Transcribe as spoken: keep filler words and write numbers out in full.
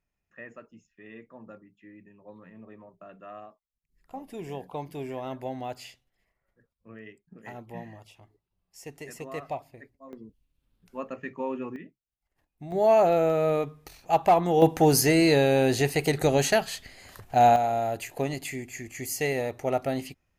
Très satisfait, comme d'habitude, une, rem- une remontada. Comme Donc, toujours, euh, comme toujours, un bon match. oui, Un oui. bon match, hein. C'était, Et c'était toi, t'as parfait. fait quoi aujourd'hui? Toi, t'as fait quoi aujourd'hui? Moi, euh, pff, à part me reposer, euh, j'ai fait quelques recherches. Euh, tu connais, tu, tu, tu sais, euh, pour la planification.